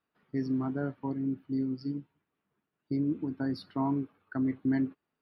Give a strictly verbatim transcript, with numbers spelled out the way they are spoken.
His mother for infusing him with a strong commitment.